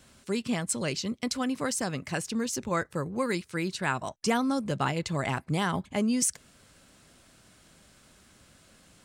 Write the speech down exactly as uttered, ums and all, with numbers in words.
free cancellation, and twenty-four seven customer support for worry-free travel. Download the Viator app now and use